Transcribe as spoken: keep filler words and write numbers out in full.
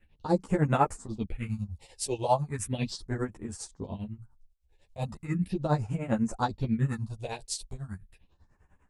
I care not for the pain, so long as my spirit is strong, and into thy hands I commend that spirit.